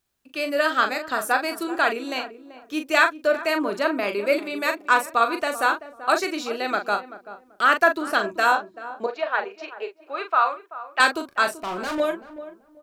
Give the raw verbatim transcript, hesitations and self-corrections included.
केंद्र हांवें खासा वेंचून काडिल्लें, कित्याक तर तें म्हज्या मेडीवेल विम्यांत आस्पावीत आसा अशें दिशिल्लें म्हाका. आतां तूं सांगता, म्हजी हालींची एक्कूय फावट तातूंत आस्पावना म्हूण?